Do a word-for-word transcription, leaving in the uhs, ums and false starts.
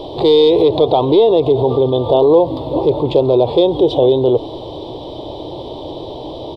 que esto también hay que complementarlo escuchando a la gente, sabiéndolo.